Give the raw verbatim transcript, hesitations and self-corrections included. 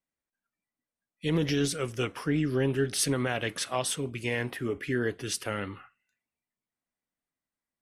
Images of the pre-rendered cinematics also began to appear at this time.